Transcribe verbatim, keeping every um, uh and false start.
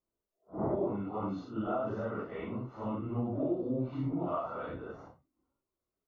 Phone und Love is Everything von Noboru Kimura verwendet.